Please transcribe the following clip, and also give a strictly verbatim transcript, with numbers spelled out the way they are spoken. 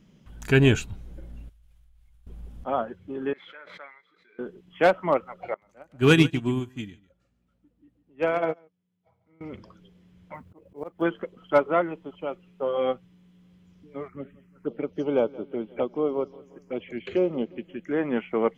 Конечно. А, или сейчас, сейчас можно прямо, да? Говорите, вы в эфире. Я... Вот вы сказали сейчас, что нужно сопротивляться. То есть такое вот ощущение, впечатление, что вот